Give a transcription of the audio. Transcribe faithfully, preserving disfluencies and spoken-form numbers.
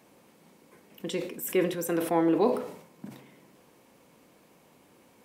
which is given to us in the formula book.